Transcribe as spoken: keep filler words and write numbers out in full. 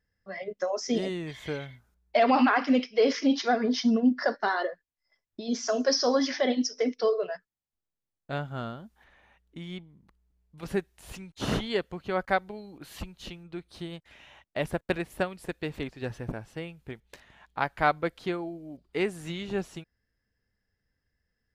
né? Então, assim, Isso. é uma máquina que definitivamente nunca para. E são pessoas diferentes o tempo todo, né? Aham. E você sentia, porque eu acabo sentindo que essa pressão de ser perfeito, de acertar sempre, acaba que eu exijo, assim,